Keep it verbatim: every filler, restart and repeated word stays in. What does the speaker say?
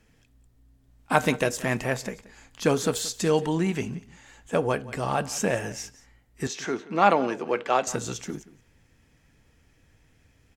I think that's fantastic. Joseph still believing that what God says is truth. Not only that what God says is truth,